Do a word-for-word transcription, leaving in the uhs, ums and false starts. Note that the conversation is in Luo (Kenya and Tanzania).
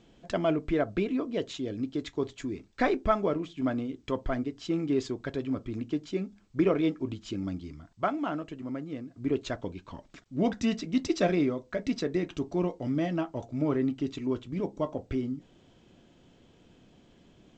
tamalo piero abiriyo gi achiel nikech koth chwe. Ka ipango arus jumani to pange chieng' ngeso kata jumapil nikech chieng' biro rieny odiechieng' mangima. Bang' mano to juma manyien biro chako gi koth. Wuok tich gi tich ariyo ka tich adek to koro omena ok more nikech luoch biro kwako piny